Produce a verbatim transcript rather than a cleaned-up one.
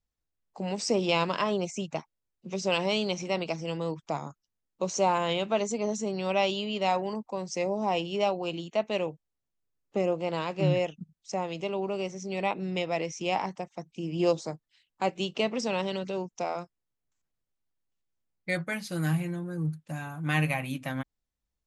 ¿Cómo se llama? Ah, Inesita. El personaje de Inesita a mí casi no me gustaba. O sea, a mí me parece que esa señora Ivy da unos consejos ahí de abuelita, pero, pero que nada que ver. O sea, a mí te lo juro que esa señora me parecía hasta fastidiosa. ¿A ti qué personaje no te gustaba? ¿Qué personaje no me gusta? Margarita.